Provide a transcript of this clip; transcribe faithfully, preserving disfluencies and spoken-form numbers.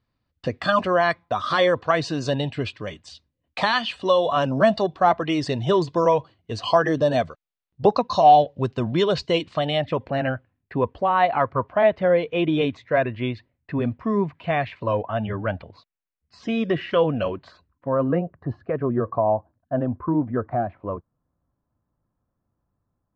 to counteract the higher prices and interest rates. Cash flow on rental properties in Hillsborough is harder than ever. Book a call with the Real Estate Financial Planner to apply our proprietary eighty-eight strategies to improve cash flow on your rentals. See the show notes for a link to schedule your call and improve your cash flow.